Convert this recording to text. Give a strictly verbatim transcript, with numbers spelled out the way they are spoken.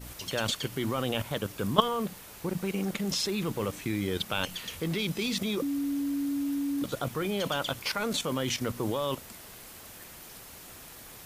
Gas could be running ahead of demand would have been inconceivable a few years back. Indeed, these new are bringing about a transformation of the world